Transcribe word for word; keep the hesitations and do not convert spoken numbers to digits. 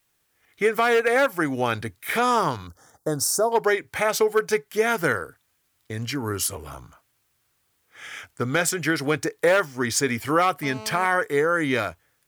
He invited everyone to come and celebrate Passover together in Jerusalem. The messengers went to every city throughout the entire area